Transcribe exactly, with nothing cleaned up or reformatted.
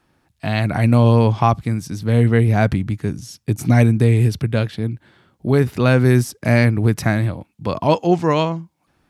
And I know Hopkins is very, very happy because it's night and day, his production with Levis and with Tannehill. But all, overall,